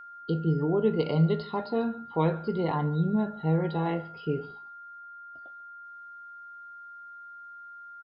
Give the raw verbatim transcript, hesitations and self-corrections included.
Episode geendet hatte, folgte der Anime "Paradise Kiss".